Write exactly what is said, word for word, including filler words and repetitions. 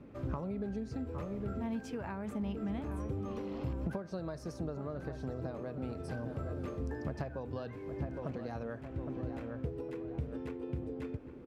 How long have you been juicing? How long have you been juicing? ninety-two hours and eight minutes. Unfortunately, my system doesn't run efficiently without red meat, so my type O blood, my type O hunter-gatherer. Hunter-gatherer.